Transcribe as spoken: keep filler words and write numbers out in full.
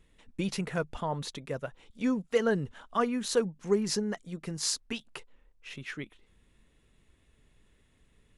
beating her palms together. "You villain! Are you so brazen that you can speak?" she shrieked.